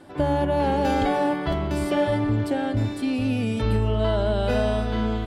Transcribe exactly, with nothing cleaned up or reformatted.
Tara senjan ci julang